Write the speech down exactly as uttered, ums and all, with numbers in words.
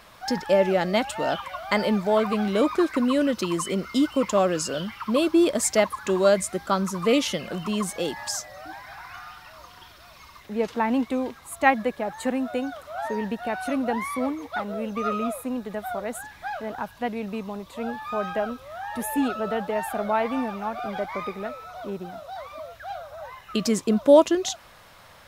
area network and involving local communities in ecotourism may be a step towards the conservation of these apes. We are planning to start the capturing thing, so we will be capturing them soon and we will be releasing into the forest. Then after that we will be monitoring for them to see whether they are surviving or not in that particular area. It is important